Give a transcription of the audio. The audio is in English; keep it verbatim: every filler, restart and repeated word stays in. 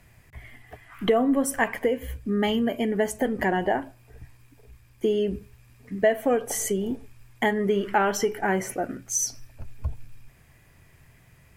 Dome was active mainly in Western Canada, the Beaufort Sea and the Arctic Islands.